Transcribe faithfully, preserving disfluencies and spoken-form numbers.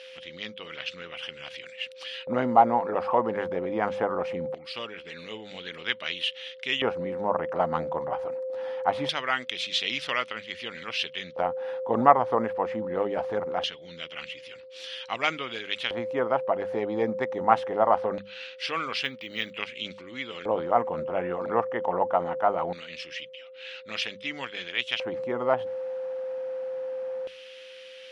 conocimiento de las nuevas generaciones. No en vano, los jóvenes deberían ser los impulsores del nuevo modelo de país que ellos mismos reclaman con razón. Así sabrán que si se hizo la transición en los setenta, con más razón es posible hoy hacer la segunda transición. Hablando de derechas e izquierdas, parece evidente que más que la razón son los sentimientos, incluido el odio, al contrario, los que colocan a cada uno en su sitio. Nos sentimos de derechas o izquierdas